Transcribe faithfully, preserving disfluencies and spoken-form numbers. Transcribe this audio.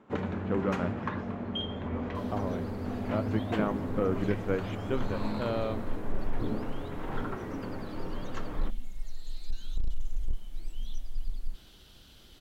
Čau, Dané. Ahoj. A řekni nám, kde jsi. Dobře. Uh...